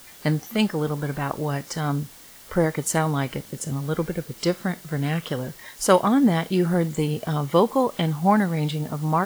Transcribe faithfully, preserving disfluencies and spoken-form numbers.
and think a little bit about what um, prayer could sound like if it's in a little bit of a different vernacular. So on that, you heard the uh, vocal and horn arranging of Mark